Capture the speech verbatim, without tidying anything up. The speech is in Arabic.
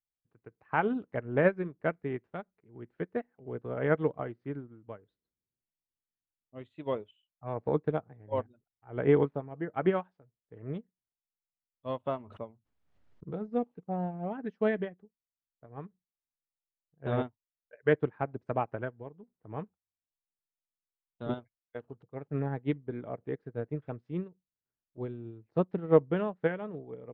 تتحل كان لازم الكارت يتفك ويتفتح ويتغير له اي سي البايوس. اي سي بايوس. اه فقلت لا يعني على ايه، قلت ما ابيع ابيعه احسن، فاهمني؟ اه فاهمك طبعا. بالظبط. فبعد شويه بعته. تمام. تمام. آه بعته لحد ب سبعة آلاف برضه. تمام. تمام. كنت قررت ان انا هجيب الار تي اكس ثلاثين خمسين، والستر ربنا فعلا وربنا